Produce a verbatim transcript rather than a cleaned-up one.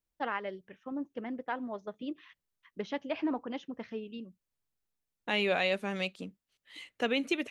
على البرفورمانس كمان بتاع الموظفين بشكل احنا ما كناش متخيلينه. ايوه ايوه فهماكي. طب انتي